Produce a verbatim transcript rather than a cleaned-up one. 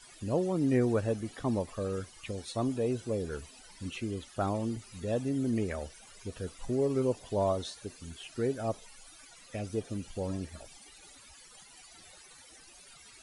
No one knew what had become of her till some days later, when she was found dead in the meal, with her poor little claws sticking straight up as if imploring help.